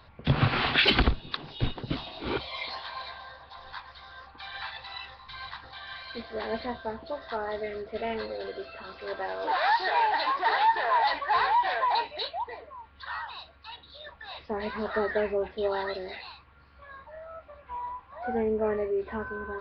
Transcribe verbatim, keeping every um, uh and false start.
This is Avatar Fossil five, and today I'm going to be talking about sorry, I hope that does a little too louder. Today I'm going to be talking about